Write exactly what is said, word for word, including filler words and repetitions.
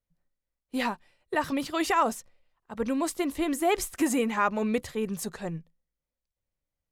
Ja, lach mich ruhig aus, aber du musst den Film selbst gesehen haben, um mitreden zu können.